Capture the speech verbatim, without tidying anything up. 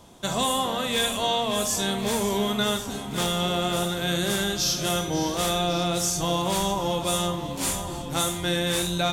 های آسمونن من عشقم و اصحابم همه